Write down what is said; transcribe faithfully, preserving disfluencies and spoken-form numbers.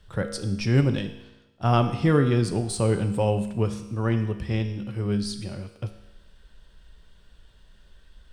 Kratz in Germany. Um, here he is also involved with Marine Le Pen, who is, you know, a